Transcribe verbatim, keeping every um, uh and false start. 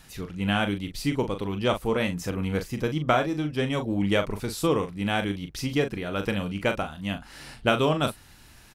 ordinario di psicopatologia forense all'Università di Bari, ed Eugenio Aguglia, professore ordinario di psichiatria all'Ateneo di Catania. La donna